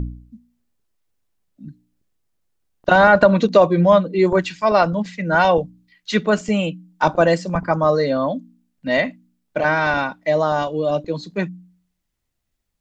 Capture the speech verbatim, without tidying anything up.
Tá, tá muito top, mano. E eu vou te falar, no final, tipo assim, aparece uma camaleão, né? Pra ela, ela ter um super